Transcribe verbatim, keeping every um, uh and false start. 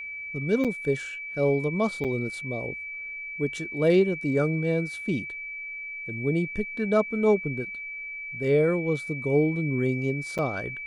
The middle fish held a mussel in its mouth, which it laid at the young man's feet, and when he picked it up and opened it, there was the golden ring inside.